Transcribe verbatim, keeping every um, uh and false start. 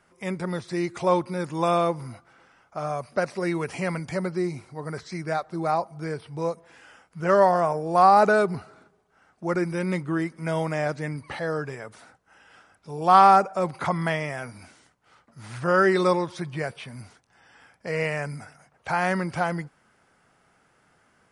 intimacy, closeness, love, uh, especially with him and Timothy. We're going to see that throughout this book. There are a lot of what is in the Greek known as imperatives. A lot of commands. Very little suggestion. And time and time again,